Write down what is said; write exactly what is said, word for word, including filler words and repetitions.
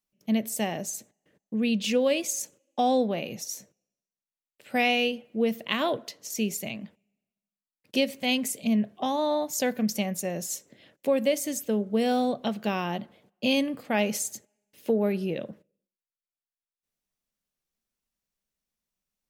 And it says, rejoice always. Pray without ceasing. Give thanks in all circumstances, for this is the will of God in Christ for you.